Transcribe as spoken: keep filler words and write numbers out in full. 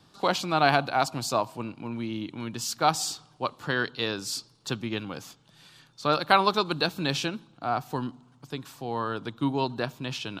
question that I had to ask myself when, when we when we discuss what prayer is to begin with. So I kind of looked up a definition uh, for I think for the Google definition